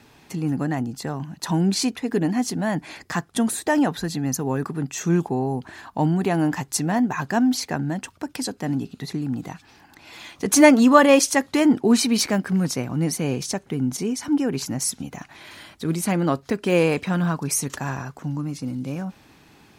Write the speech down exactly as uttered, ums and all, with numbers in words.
들리는 건 아니죠. 정시 퇴근은 하지만 각종 수당이 없어지면서 월급은 줄고 업무량은 같지만 마감 시간만 촉박해졌다는 얘기도 들립니다. 자, 지난 이월에 시작된 오십이 시간 근무제 어느새 시작된 지 삼 개월이 지났습니다. 우리 삶은 어떻게 변화하고 있을까 궁금해지는데요.